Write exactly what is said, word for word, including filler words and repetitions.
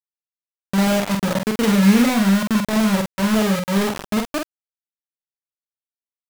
الأسئلة جميلة.